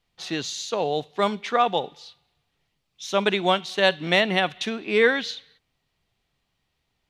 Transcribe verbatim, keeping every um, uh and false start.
his soul from troubles. Somebody once said, men have two ears